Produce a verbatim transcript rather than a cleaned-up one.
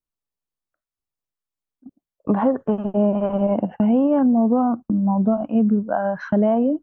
بحس إيه، فهي الموضوع موضوع ايه بيبقى خلايا